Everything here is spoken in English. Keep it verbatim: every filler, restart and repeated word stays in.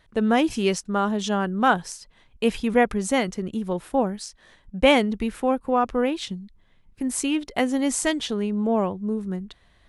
The mightiest Mahajan must, if he represent an evil force, bend before cooperation, conceived as an essentially moral movement.